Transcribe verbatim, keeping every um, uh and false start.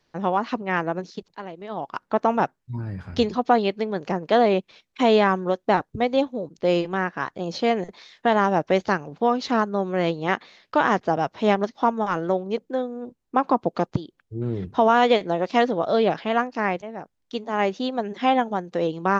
เพราะว่าทำงานแล้วมันคิดอะไรไม่ออกอ่ะก็ต้องแบบใช่ครับกินเข้าไปนิดนึงเหมือนกันก็เลยพยายามลดแบบไม่ได้โหมตัวเองมากอ่ะอย่างเช่นเวลาแบบไปสั่งพวกชานมอะไรอย่างเงี้ยก็อาจจะแบบพยายามลดความหวานลงนิดนึงมากกว่าปกติอืมเพราะว่าอย่างน้อยก็แค่รู้สึกว่าเอออยากให้ร่างกายได้แบบกินอะไรที่มันให้รางวัลตัวเองบ้าง